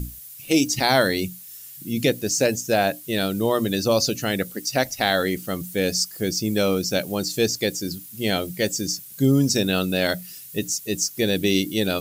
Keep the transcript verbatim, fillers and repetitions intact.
hates Harry. You get the sense that, you know, Norman is also trying to protect Harry from Fisk because he knows that once Fisk gets his, you know, gets his goons in on there, it's it's going to be, you know,